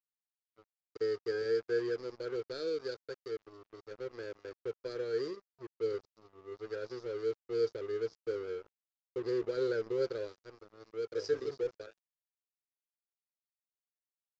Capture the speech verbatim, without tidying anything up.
Eh, quedé bebiendo en varios lados y hasta que mi jefe me, me echó paro ahí y pues gracias a Dios pude salir este de, porque igual anduve trabajando, ¿no? Anduve trabajando. Es el